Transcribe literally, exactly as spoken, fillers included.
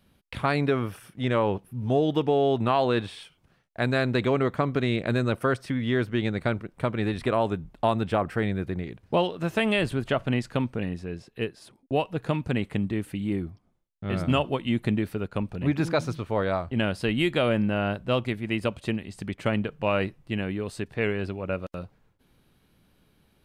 kind of, you know, moldable knowledge, and then they go into a company, and then the first two years being in the com- company, they just get all the on-the-job training that they need. Well, the thing is with Japanese companies is it's what the company can do for you. It's uh, not what you can do for the company. We've discussed this before, yeah. You know, so you go in there, they'll give you these opportunities to be trained up by, you know, your superiors or whatever.